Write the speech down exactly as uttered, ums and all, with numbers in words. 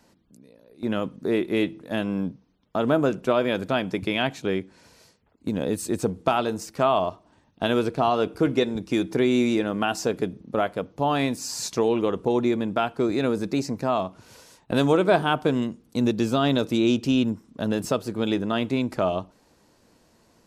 you know, it, it and I remember driving at the time thinking, actually, you know, it's it's a balanced car. And it was a car that could get into Q three, you know, Massa could rack up points, Stroll got a podium in Baku, you know, it was a decent car. And then whatever happened in the design of the eighteen and then subsequently the nineteen car,